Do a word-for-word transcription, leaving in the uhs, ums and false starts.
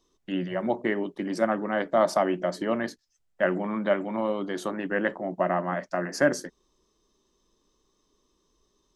y digamos que utilizan alguna de estas habitaciones de algunos de, alguno de esos niveles como para establecerse.